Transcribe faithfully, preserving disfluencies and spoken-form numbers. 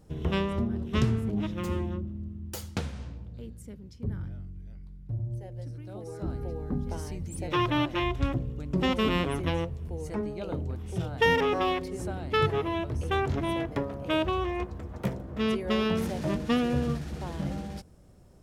eight seventy-nine. Seven, four, five, see the yellow line. When Peter four, said the yellow wood sign, two, sign, eight, seven, eight, zero, seven, five.